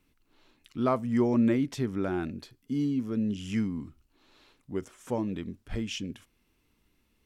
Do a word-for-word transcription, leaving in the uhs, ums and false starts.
Love your native land, even you, with fond, impatient